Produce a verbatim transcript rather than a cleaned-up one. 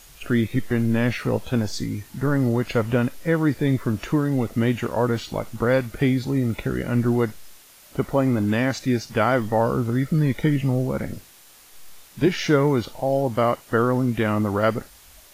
Street here in Nashville, Tennessee, during which I've done everything from touring with major artists like Brad Paisley and Carrie Underwood to playing the nastiest dive bars or even the occasional wedding. This show is all about barreling down the rabbit